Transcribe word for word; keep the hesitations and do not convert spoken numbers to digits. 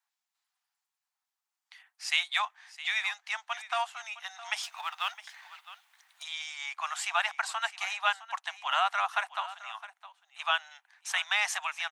Sí, yo, yo viví un tiempo en Estados Unidos, en México, perdón, y conocí varias personas que iban por temporada a trabajar a Estados Unidos. Iban seis meses, volvían